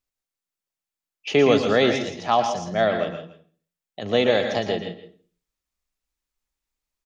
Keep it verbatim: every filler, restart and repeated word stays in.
She was raised in Towson, Maryland, and later attended